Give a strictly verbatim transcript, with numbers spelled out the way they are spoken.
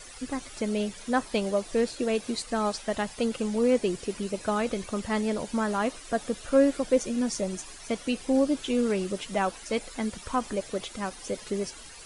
Back to me. Nothing will persuade you stars that I think him worthy to be the guide and companion of my life, but the proof of his innocence, set before the jury which doubts it, and the public which doubts it to this